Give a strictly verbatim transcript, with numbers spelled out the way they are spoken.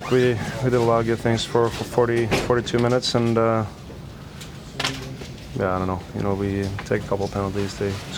We we did a lot of good things for, for forty, forty-two minutes, and uh, yeah, I don't know. You know, we take a couple of penalties. They